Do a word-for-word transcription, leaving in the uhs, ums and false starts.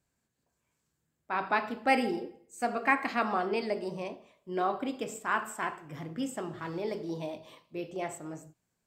पापा की परी सबका कहा मानने लगी हैं, नौकरी के साथ साथ घर भी संभालने लगी हैं। बेटियां समझ